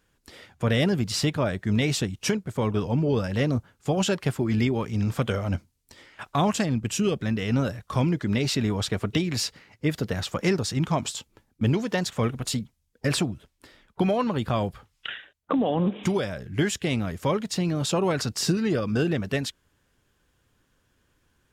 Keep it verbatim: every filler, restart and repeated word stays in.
For det andet vil de sikre, at gymnasier i tyndt befolkede områder af landet fortsat kan få elever inden for dørene. Aftalen betyder blandt andet, at kommende gymnasieelever skal fordeles efter deres forældres indkomst. Men nu vil Dansk Folkeparti altså ud. Godmorgen, Marie Krarup. Godmorgen. Du er løsgænger i Folketinget, og så er du altså tidligere medlem af Dansk